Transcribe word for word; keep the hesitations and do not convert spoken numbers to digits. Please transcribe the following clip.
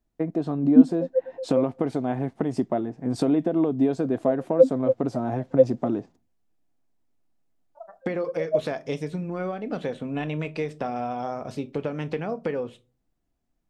que son dioses son los personajes principales. En Solitaire los dioses de Fire Force son los personajes principales. Pero, eh, o sea, ese es un nuevo anime, o sea, es un anime que está así totalmente nuevo, pero